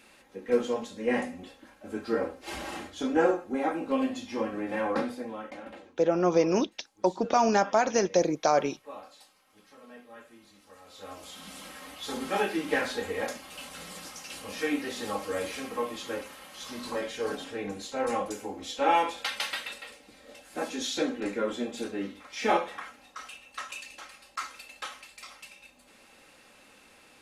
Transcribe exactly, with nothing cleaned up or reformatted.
that goes on to the end of a drill. So no, we haven't gone into joinery now or anything like that. Però no venut ocupa una part del territori. But we're trying to make life easy for ourselves. So we've got a degasser here. I'll show you this in operation, but obviously just need to make sure it's clean and sterile before we start. That just simply goes into the chuck.